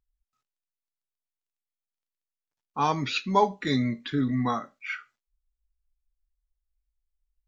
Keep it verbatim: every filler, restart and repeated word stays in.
I'm smoking too much.